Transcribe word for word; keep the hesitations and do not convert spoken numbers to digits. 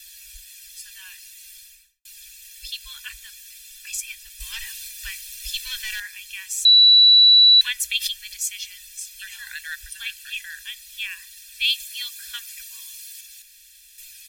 so that people at the, I say at the bottom, but people that are, I guess, ones making the decisions, you for know, sure, underrepresented, like, for it, sure. Uh, yeah, they feel comfortable